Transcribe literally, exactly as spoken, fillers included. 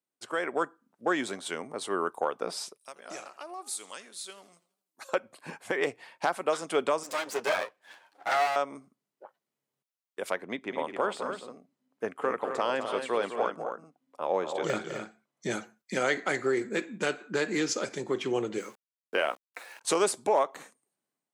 It's great. We're we're using Zoom as we record this. I mean, yeah, I, I love Zoom. I use Zoom maybe half a dozen to a dozen times a day. Um, if I could meet people meet in people person, person in critical, critical times, so it's really important. important. I always do. Yeah, yeah, yeah, yeah. I, I agree. That, that that is, I think, what you want to do. Yeah. So this book,